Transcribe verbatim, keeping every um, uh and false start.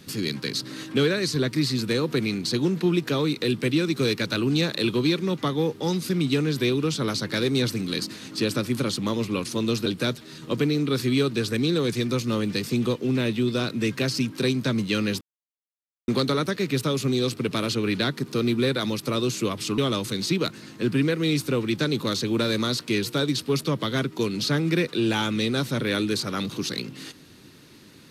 Accidentes. Novedades en la crisis de Opening. Según publica hoy el Periódico de Cataluña, el gobierno pagó once millones de euros a las academias de inglés. Si a esta cifra sumamos los fondos del T A T, Opening recibió desde mil novecientos noventa y cinco una ayuda de casi treinta millones de euros. En cuanto al ataque que Estados Unidos prepara sobre Irak, Tony Blair ha mostrado su absoluto a la ofensiva. El primer ministro británico asegura además que está dispuesto a pagar con sangre la amenaza real de Saddam Hussein.